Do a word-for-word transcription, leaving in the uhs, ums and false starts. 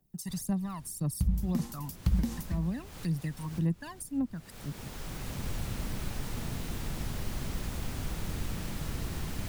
интересоваться спортом как таковым, то есть до этого были танцы, ну как-то